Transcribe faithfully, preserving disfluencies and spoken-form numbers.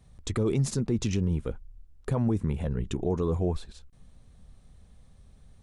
To go instantly to Geneva. Come with me, Henry, to order the horses."